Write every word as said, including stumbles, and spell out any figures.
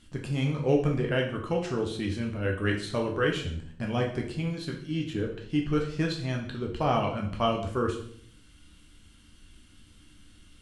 The king opened the agricultural season by a great celebration, and like the kings of Egypt, he put his hand to the plow and plowed the first